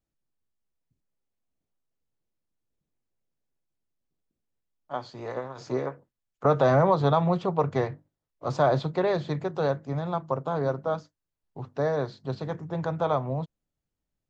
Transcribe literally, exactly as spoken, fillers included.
Así es, así es. Pero también me emociona mucho porque, o sea, eso quiere decir que todavía tienen las puertas abiertas ustedes. Yo sé que a ti te encanta la música